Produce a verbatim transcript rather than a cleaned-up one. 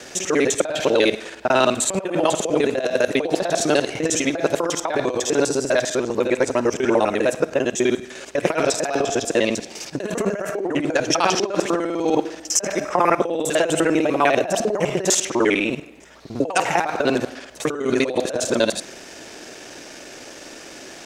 history especially. Um, some people also told me that the Old Testament history, the first five books, Genesis, Exodus, Leviticus, Numbers, Deuteronomy, that's the Pentateuch, it kind of establishes things. And then from there forward, you have Joshua through Second Chronicles, Ezra, Nehemiah. That's more history, what happened through the Old Testament.